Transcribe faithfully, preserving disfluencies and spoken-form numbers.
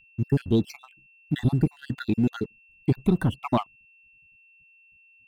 നിന്റെ അപേക്ഷ നിരന്തരമായി തരുന്നത് എത്ര കഷ്ടമാണ്.